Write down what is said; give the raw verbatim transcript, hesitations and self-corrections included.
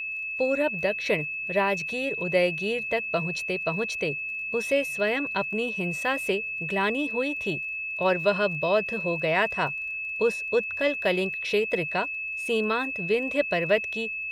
पूरब दक्षिण, राजगीर उदयगीर तक पहुँचते पहुँचते, उसे स्वयं अपनी हिंसा से, ग्लानि हुई थी, और वह बौद्ध हो गया था, उस उत्कल कलिंग क्षेत्र का, सीमांत विंध्य पर्वत की